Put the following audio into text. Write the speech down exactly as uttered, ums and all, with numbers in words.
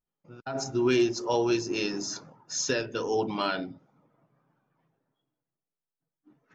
"That's the way it always is," said the old man.